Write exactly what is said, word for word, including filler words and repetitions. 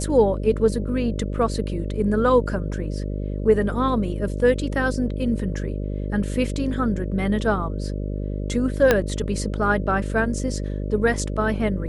war, it was agreed to prosecute in the Low Countries, with an army of thirty thousand infantry and fifteen hundred men-at-arms, two-thirds to be supplied by Francis, the rest by Henry.